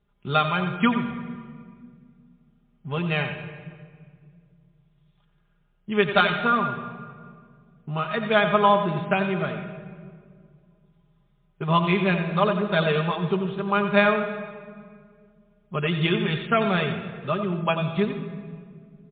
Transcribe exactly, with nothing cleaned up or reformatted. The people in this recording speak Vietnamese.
làm ăn chung với Nga. Như vậy tại sao mà ép bê i phải lo từ xa như vậy? Thì họ nghĩ rằng đó là những tài liệu mà ông Trung sẽ mang theo, và để giữ về sau này đó như bằng chứng